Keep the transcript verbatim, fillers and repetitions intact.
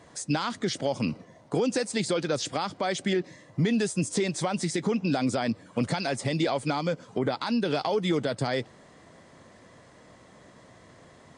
nachgesprochen. Grundsätzlich sollte das Sprachbeispiel mindestens zehn, zwanzig Sekunden lang sein und kann als Handyaufnahme oder andere Audiodatei